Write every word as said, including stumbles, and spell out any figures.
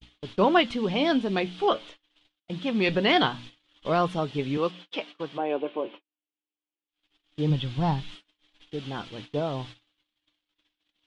Let go my two hands and my foot, and give me a banana, or else I'll give you a kick with my other foot. The image of Rex did not let go.